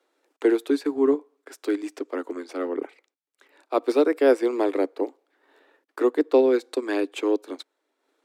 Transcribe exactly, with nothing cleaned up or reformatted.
pero estoy seguro que estoy listo para comenzar a volar. A pesar de que haya sido un mal rato, creo que todo esto me ha hecho transformar.